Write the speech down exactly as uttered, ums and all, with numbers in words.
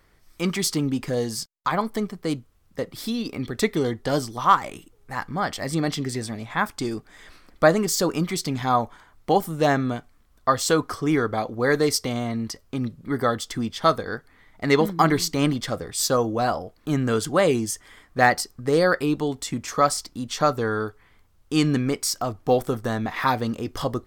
interesting because I don't think that they that he in particular does lie that much, as you mentioned, because he doesn't really have to. But I think it's so interesting how both of them are so clear about where they stand in regards to each other, and they both mm-hmm. understand each other so well in those ways that they are able to trust each other in the midst of both of them having a public